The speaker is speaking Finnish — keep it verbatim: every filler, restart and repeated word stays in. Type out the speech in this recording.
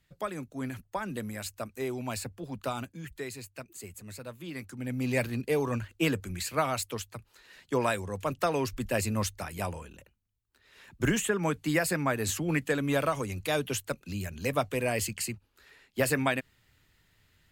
Paljon kuin pandemiasta E U-maissa puhutaan yhteisestä seitsemänsataaviisikymmentä miljardin euron elpymisrahastosta, jolla Euroopan talous pitäisi nostaa jaloilleen. Bryssel moitti jäsenmaiden suunnitelmia rahojen käytöstä liian leväperäisiksi. Jäsenmaiden